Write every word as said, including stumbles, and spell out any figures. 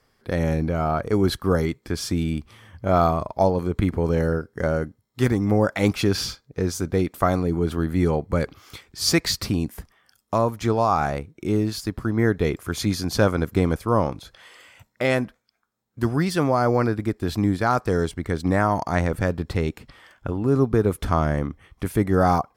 And uh, it was great to see uh, all of the people there uh, getting more anxious as the date finally was revealed. But sixteenth of July is the premiere date for season seven of Game of Thrones. And the reason why I wanted to get this news out there is because now I have had to take a little bit of time to figure out